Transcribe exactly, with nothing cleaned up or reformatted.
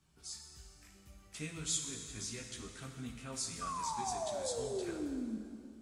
Taylor Swift has yet to accompany Kelce on his visit to his hometown.